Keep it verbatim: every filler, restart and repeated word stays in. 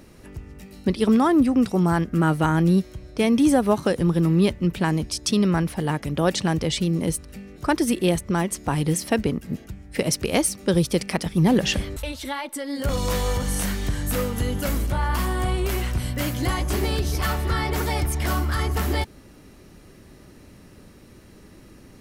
Mit ihrem neuen Jugendroman Mavani, der in dieser Woche im renommierten Planet Thienemann Verlag in Deutschland erschienen ist, konnte sie erstmals beides verbinden. Für S B S berichtet Katharina Lösche. Ich reite los, so wild und frei, begleite mich auf meinem Ritt, komm einfach mit.